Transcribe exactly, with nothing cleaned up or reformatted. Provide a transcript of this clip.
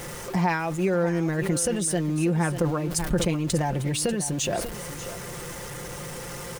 have, you're an American citizen, you have the rights pertaining to that of your citizenship.